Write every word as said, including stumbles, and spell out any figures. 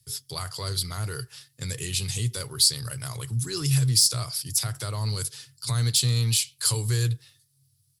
Black Lives Matter and the Asian hate that we're seeing right now, like really heavy stuff. You tack that on with climate change, COVID,